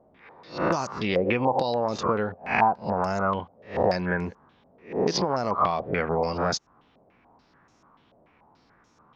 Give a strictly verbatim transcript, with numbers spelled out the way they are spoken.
But yeah, give him a follow on Twitter, at Milano Denman. It's Milano Coffee, everyone.